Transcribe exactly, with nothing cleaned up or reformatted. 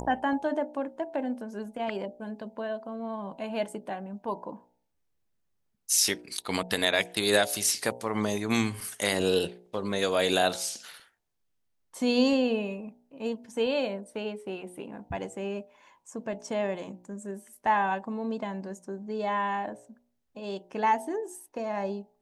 gusta tanto el deporte, pero entonces de ahí de pronto puedo como ejercitarme un poco. Sí, como tener actividad física por medio, mm, el, por medio bailar. Sí, y pues sí, sí, sí, sí, me parece súper chévere. Entonces estaba como mirando estos días eh, clases que hay